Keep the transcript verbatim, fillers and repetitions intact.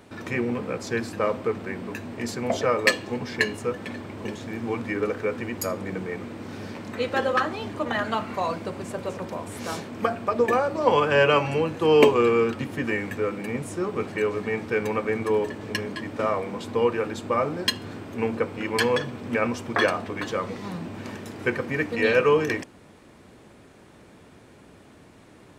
che uno da sé sta perdendo, e se non si ha la conoscenza, come si vuol dire, la creatività viene meno. E i padovani come hanno accolto questa tua proposta? Beh, Padovano era molto eh, diffidente all'inizio, perché ovviamente non avendo un'entità, una storia alle spalle, non capivano, mi hanno studiato, diciamo, mm. per capire chi Quindi... ero e